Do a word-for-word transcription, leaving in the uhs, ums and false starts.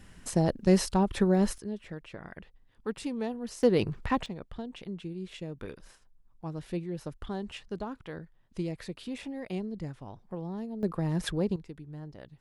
Set, they stopped to rest in a churchyard, where two men were sitting, patching a Punch and Judy show booth, while the figures of Punch, the doctor, the executioner, and the devil were lying on the grass waiting to be mended.